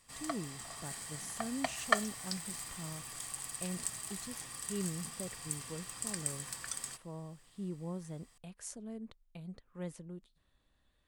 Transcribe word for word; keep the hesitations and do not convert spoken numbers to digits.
too, but the sun shone on his path, and it is him that we will follow, for he was an excellent and resolute